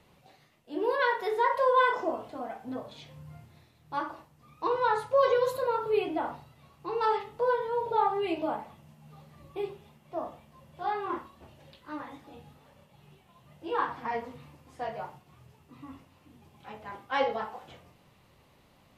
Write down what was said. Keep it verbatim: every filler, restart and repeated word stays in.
I morate zato ovako to doći. Ovako. On vas pođe u stomak, vi da. On vas pođe u glavu, vi gore. I to. To je moj. Ajde, snim. Ja. Ajde, sad ja. Ajde tamo. Ajde ovako ću.